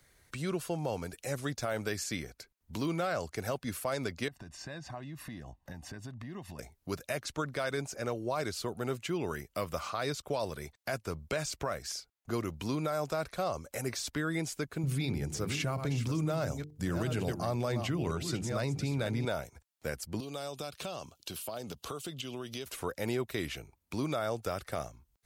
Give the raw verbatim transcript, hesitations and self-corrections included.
beautiful moment every time they see it. Blue Nile can help you find the gift that says how you feel and says it beautifully, with expert guidance and a wide assortment of jewelry of the highest quality at the best price. Go to Blue Nile dot com and experience the convenience of shopping Blue Nile, the original online jeweler since nineteen ninety-nine. That's Blue Nile dot com to find the perfect jewelry gift for any occasion. Blue Nile dot com.